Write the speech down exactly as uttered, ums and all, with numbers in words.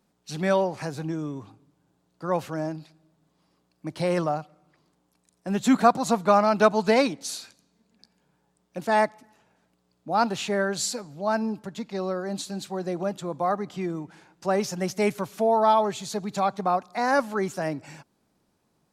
Jamil has a new girlfriend, Michaela, and the two couples have gone on double dates. In fact, Wanda shares one particular instance where they went to a barbecue place and they stayed for four hours. She said, we talked about everything.